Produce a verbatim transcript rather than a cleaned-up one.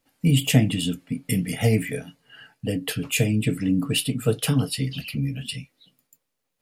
These changes in behavior led to a change of linguistic vitality in the community.